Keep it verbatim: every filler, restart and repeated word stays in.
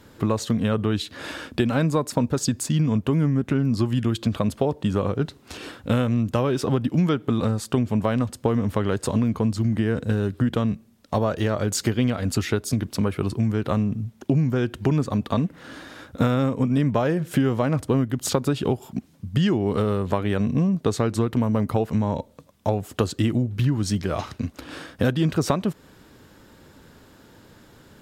Belastung eher durch den Einsatz von Pestiziden und Düngemitteln sowie durch den Transport dieser halt. Ähm, dabei ist aber die Umweltbelastung von Weihnachtsbäumen im Vergleich zu anderen Konsumgütern aber eher als geringer einzuschätzen, gibt zum Beispiel das Umwelt an, Umweltbundesamt an. Äh, und nebenbei, für Weihnachtsbäume gibt es tatsächlich auch Bio-Varianten. Äh, Deshalb sollte man beim Kauf immer auf das E U-Bio-Siegel achten. Ja, die interessante